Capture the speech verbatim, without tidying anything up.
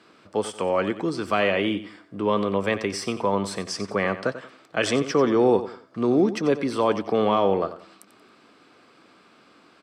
apostólicos, vai aí do ano noventa e cinco ao ano cento e cinquenta. A gente olhou no último episódio com aula